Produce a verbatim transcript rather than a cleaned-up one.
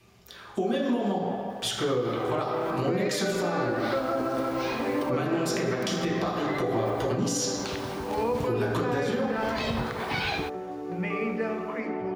Au même moment, puisque voilà, mon ex-femme m'annonce qu'elle va quitter Paris pour, pour Nice, pour la Côte d'Azur.